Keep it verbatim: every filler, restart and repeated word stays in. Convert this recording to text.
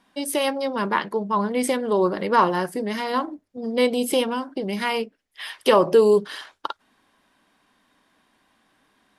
Đi xem nhưng mà bạn cùng phòng em đi xem rồi, bạn ấy bảo là phim đấy hay lắm, nên đi xem á, phim đấy hay. Kiểu từ